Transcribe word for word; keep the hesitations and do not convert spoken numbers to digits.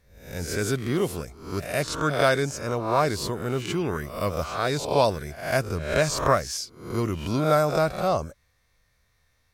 and says it beautifully, with expert guidance and a wide assortment of jewelry of the highest quality at the best price. Go to Blue Nile dot com